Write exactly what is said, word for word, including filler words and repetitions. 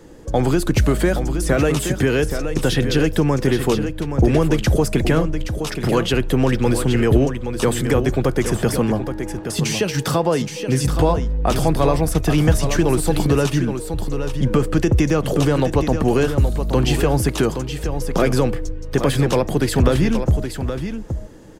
En vrai, ce que tu peux faire, c'est aller à une supérette, t'achètes directement un téléphone. Au moins, dès que tu croises quelqu'un, tu pourras directement lui demander son numéro et ensuite garder contact avec cette personne-là. Si tu cherches du travail, n'hésite pas à te rendre à l'agence intérimaire située dans le centre de la ville. Ils peuvent peut-être t'aider à trouver un emploi temporaire dans différents secteurs. Par exemple, t'es passionné par la protection de la ville ?